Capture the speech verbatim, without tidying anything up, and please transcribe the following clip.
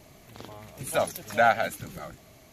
So that has the value.